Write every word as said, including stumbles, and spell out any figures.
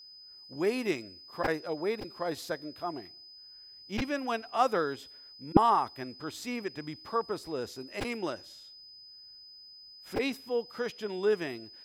waiting Christ, awaiting Christ's second coming. Even when others mock and perceive it to be purposeless and aimless, faithful Christian living